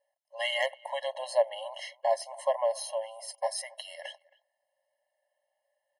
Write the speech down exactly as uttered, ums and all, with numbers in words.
Leia cuidadosamente as informações a seguir.